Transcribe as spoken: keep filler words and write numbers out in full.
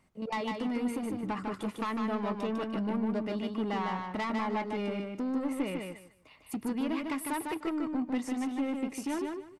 Y ahí tú me dices bajo qué fandom o qué mundo, película, trama la que tú desees. Si pudieras casarte con un personaje de ficción,